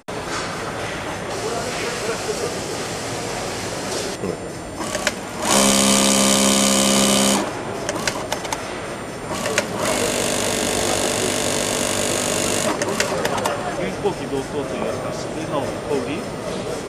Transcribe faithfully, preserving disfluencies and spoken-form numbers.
原稿機同等というやつが、それの講義